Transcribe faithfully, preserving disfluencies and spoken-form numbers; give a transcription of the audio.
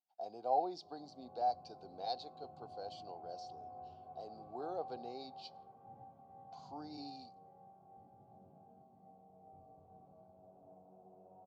And it always brings me back to the magic of professional wrestling. And we're of an age pre